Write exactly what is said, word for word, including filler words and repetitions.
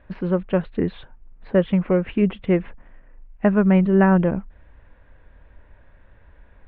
officers of justice searching for a fugitive ever made louder.